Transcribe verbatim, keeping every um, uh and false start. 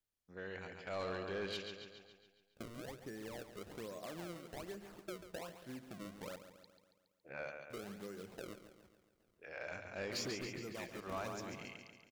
Very high calorie dish. Okay, yeah, for sure. I mean, I guess it's fast food to be fair. Yeah. To enjoy yourself. Yeah, I actually, it reminds me,